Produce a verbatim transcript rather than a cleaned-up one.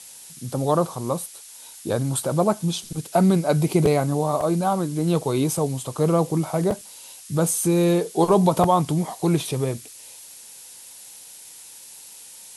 انت مجرد خلصت، يعني مستقبلك مش متأمن قد كده. يعني هو اي نعم الدنيا كويسة ومستقرة وكل حاجة، بس آه، اوروبا طبعا طموح كل الشباب.